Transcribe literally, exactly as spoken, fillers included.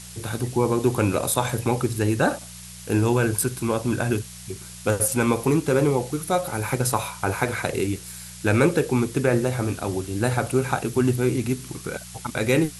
اتحاد الكوره برضه كان الاصح في موقف زي ده، اللي هو الست نقط من الاهلي والترجي. بس لما تكون انت باني موقفك على حاجه صح، على حاجه حقيقيه، لما انت تكون متبع اللائحه من اول، اللائحه بتقول حق كل فريق يجيب حكام اجانب